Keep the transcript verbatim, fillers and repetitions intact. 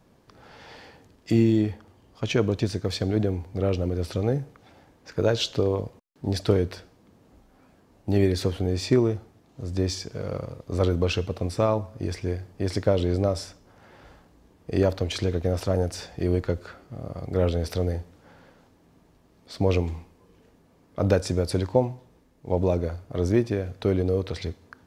И хочу обратиться ко всем людям, гражданам этой страны, сказать, что не стоит не верить в собственные силы. Здесь э, зарыт большой потенциал. Если, если каждый из нас, и я в том числе как иностранец, и вы как э, граждане страны, сможем отдать себя целиком во благо развития той или иной отрасли,